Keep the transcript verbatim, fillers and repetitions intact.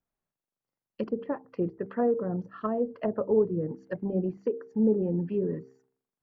It attracted the program's highest ever audience of nearly six million viewers.